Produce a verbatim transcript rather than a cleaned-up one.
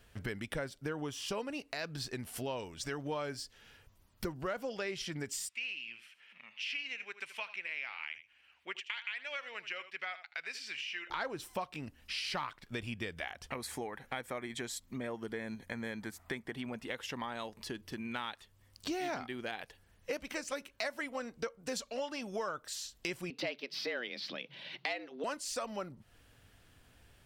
been, because there was so many ebbs and flows. There was the revelation that Steve cheated with the fucking A I, which I, I know everyone joked about. Uh, this is a shoot. I was fucking shocked that he did that. I was floored. I thought he just mailed it in, and then to think that he went the extra mile to, to not yeah. even do that. Yeah, because, like, everyone, th- this only works if we take it seriously. And once someone